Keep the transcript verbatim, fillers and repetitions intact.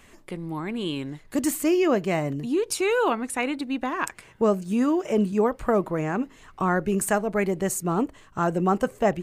Good morning. Good to see you again. You too. I'm excited to be back. Well, you and your program are being celebrated this month, uh, the month of February.